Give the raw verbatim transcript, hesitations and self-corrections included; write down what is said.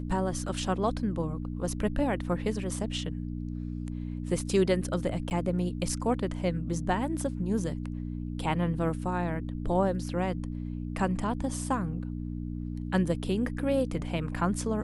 palace of Charlottenburg was prepared for his reception. The students of the academy escorted him with bands of music. Cannon were fired, poems read, cantatas sung, and the king created him Chancellor